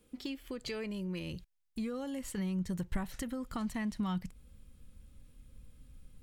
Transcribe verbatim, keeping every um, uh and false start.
Thank you for joining me. You're listening to the Profitable Content Marketing